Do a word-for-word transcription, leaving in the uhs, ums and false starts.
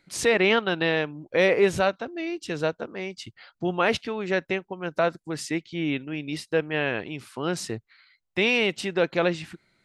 serena, né? É exatamente, exatamente. Por mais que eu já tenha comentado com você que no início da minha infância tenha tido aquelas dificuldades